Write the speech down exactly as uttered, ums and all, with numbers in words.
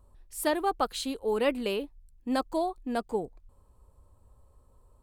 सर्व पक्षी ओरडले, नको नको.